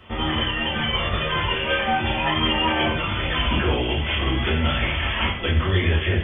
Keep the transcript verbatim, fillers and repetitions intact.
Gold through the night. The greatest hits.